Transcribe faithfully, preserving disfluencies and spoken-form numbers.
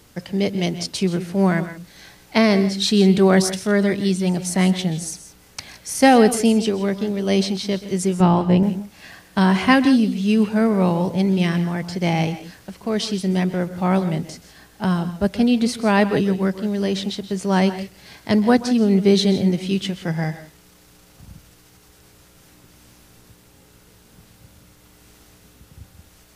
her commitment to reform, and she endorsed further easing of sanctions. So it seems your working relationship is evolving. Uh, how do you view her role in Myanmar today? Of course, she's a member of parliament, uh, but can you describe what your working relationship is like, and what do you envision in the future for her?